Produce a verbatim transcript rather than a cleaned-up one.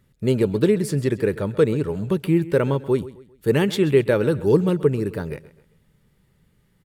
நீங்க முதலீடு செஞ்சிருக்கிற கம்பெனி ரொம்ப கீழ்த்தரமா போய் ஃபினான்ஷியல் டேட்டாவுல கோல்மால் பண்ணியிருக்காங்க.